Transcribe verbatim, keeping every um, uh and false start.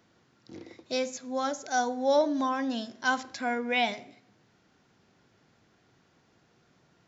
It was a warm morning after rain.